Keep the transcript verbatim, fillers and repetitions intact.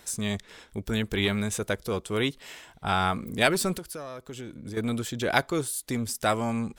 vlastne úplne príjemné sa takto otvoriť. A ja by som to chcel akože zjednodušiť, že ako s tým stavom